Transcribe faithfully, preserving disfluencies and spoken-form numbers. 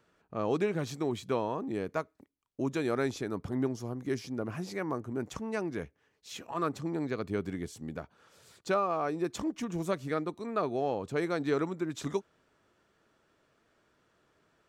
어, 어딜 가시든 오시던 예, 딱 오전 열한 시에는 박명수와 함께 해주신다면 한 시간만큼은 청량제, 시원한 청량제가 되어드리겠습니다. 자, 이제 청취율 조사 기간도 끝나고 저희가 이제 여러분들이 즐겁